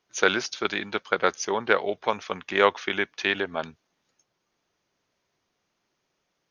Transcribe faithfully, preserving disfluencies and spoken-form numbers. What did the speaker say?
Spezialist für die Interpretation der Opern von Georg Philipp Telemann.